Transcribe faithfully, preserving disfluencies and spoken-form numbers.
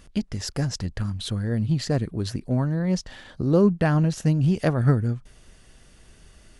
It disgusted Tom Sawyer, and he said it was the orneriest, low-downest thing he ever heard of.